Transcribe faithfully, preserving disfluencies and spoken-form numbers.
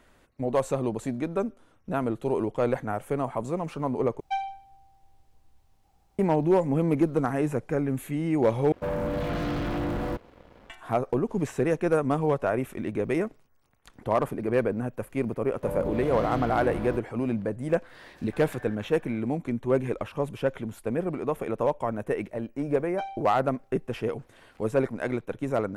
الموضوع سهل وبسيط جدا، نعمل طرق الوقايه اللي احنا عارفينها وحافظينها مش هنقعد نقولها. في موضوع مهم جدا عايز اتكلم فيه، وهو هقول لكم بالسريع كده ما هو تعريف الايجابيه. تعرف الايجابيه بانها التفكير بطريقه تفاؤليه والعمل على ايجاد الحلول البديله لكافه المشاكل اللي ممكن تواجه الاشخاص بشكل مستمر، بالاضافه الى توقع النتائج الايجابيه وعدم التشاؤم، وذلك من اجل التركيز على